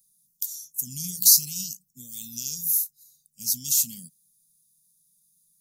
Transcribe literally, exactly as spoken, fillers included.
from New York City, where I live, as a missionary.